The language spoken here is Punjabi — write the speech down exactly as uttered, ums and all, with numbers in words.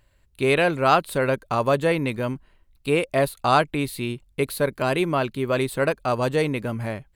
ਕੇਰਲ ਰਾਜ ਸੜਕ ਆਵਾਜਾਈ ਨਿਗਮ ਕੇ ਐੱਸ ਆਰ ਟੀ ਸੀ ਇੱਕ ਸਰਕਾਰੀ ਮਾਲਕੀ ਵਾਲੀ ਸੜਕ ਆਵਾਜਾਈ ਨਿਗਮ ਹੈ।